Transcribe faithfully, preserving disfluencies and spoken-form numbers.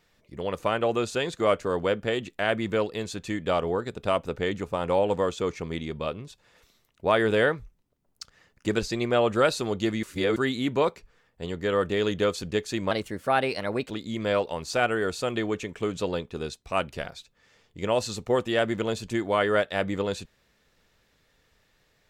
If you don't want to find all those things, go out to our webpage, abbeville institute dot org. At the top of the page, you'll find all of our social media buttons. While you're there, give us an email address, and we'll give you a free ebook, and you'll get our daily dose of Dixie Monday through Friday and our weekly email on Saturday or Sunday, which includes a link to this podcast. You can also support the Abbeville Institute while you're at Abbeville Institute.